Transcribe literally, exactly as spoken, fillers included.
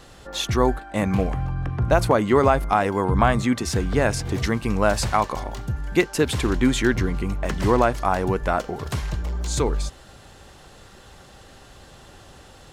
stroke, and more. That's why Your Life Iowa reminds you to say yes to drinking less alcohol. Get tips to reduce your drinking at your life iowa dot org. Source.